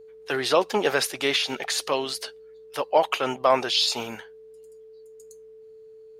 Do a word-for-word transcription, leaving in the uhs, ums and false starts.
The resulting investigation exposed the Auckland bondage scene.